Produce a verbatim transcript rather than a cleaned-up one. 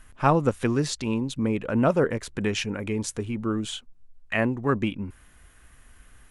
How the Philistines made another expedition against the Hebrews, and were beaten.